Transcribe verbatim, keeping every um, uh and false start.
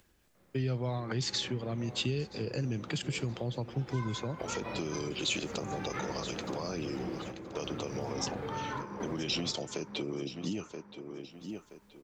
peut y avoir un risque sur l'amitié elle-même. Qu'est-ce que tu en penses à propos de ça? En fait, euh, je suis totalement d'accord avec toi et tu as totalement raison. Je voulais juste en fait euh, dire, fait, euh, dire, fait.